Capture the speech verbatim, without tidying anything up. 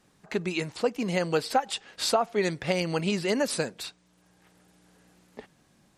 could be inflicting him with such suffering and pain when he's innocent.